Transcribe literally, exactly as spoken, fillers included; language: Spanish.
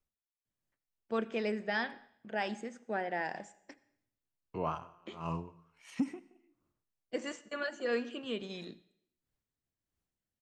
Porque les dan raíces cuadradas. Wow. Eso es demasiado ingenieril.